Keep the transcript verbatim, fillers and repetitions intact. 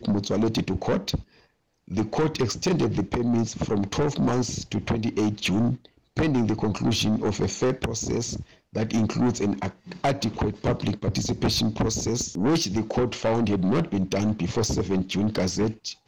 Motsoaledi to court. The court extended the permits from twelve months to twenty-eighth June, pending the conclusion of a fair process that includes an adequate public participation process, which the court found had not been done before seventh June Gazette